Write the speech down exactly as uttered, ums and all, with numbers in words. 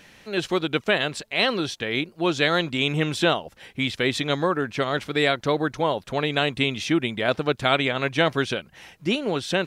Witness for the defense and the state was Aaron Dean himself. He's facing a murder charge for the October twelfth, twenty nineteen shooting death of a Tatiana Jefferson. Dean was sentenced